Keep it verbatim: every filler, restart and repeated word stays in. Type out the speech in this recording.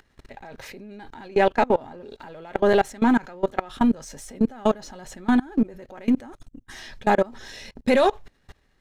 al fin y al cabo, al, a lo largo de la semana, acabo trabajando sesenta horas a la semana en vez de cuarenta, claro, pero